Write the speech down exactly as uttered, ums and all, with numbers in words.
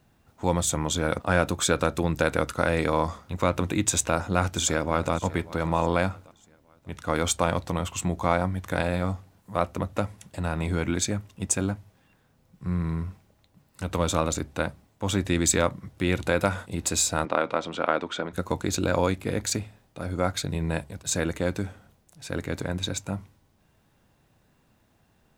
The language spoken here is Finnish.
huomasi semmoisia ajatuksia tai tunteita, jotka ei ole niin välttämättä itsestä lähtöisiä, vaan jotain opittuja malleja, mitkä on jostain ottanut joskus mukaan ja mitkä ei ole välttämättä enää niin hyödyllisiä itselle. Mm. Ja toisaalta sitten positiivisia piirteitä itsessään tai jotain semmoisia ajatuksia, mitkä koki silleen oikeaksi tai hyväksi, niin ne selkeytyi, selkeytyi entisestään.